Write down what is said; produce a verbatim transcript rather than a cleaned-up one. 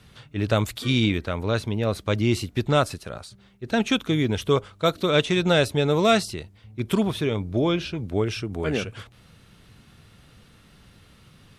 или там в Киеве там власть менялась по десять-пятнадцать раз. И там четко видно, что как-то очередная смена власти, и трупов все время больше, больше, больше. Понятно.